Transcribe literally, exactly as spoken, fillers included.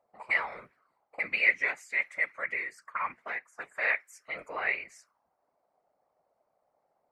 Helm can be adjusted to produce complex effects in glaze.